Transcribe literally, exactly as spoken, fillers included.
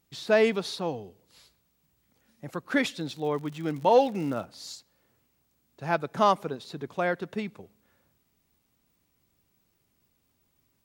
You save a soul. And for Christians, Lord, would you embolden us to have the confidence to declare to people